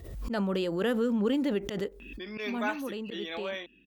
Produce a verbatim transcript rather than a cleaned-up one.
நம்முடைய உறவு முறிந்து விட்டது. மனம் உடைந்து விட்டேன்.